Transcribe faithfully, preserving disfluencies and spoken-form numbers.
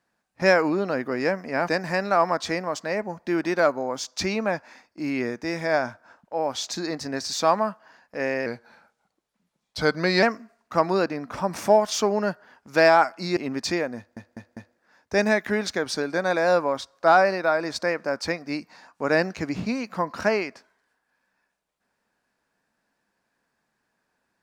herude, når I går hjem. Ja. Den handler om at tjene vores nabo. Det er jo det, der er vores tema i det her års tid indtil næste sommer. Øh, tag den med hjem. Kom ud af din komfortzone. Vær i inviterende. Den her køleskabsseddel, den er lavet af vores dejlige, dejlige stab, der er tænkt i, hvordan kan vi helt konkret